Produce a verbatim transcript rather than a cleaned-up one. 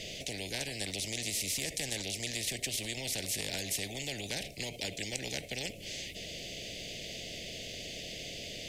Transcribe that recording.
lugar en el dos mil diecisiete, en el dos mil dieciocho subimos al, al segundo lugar, no, al primer lugar, perdón.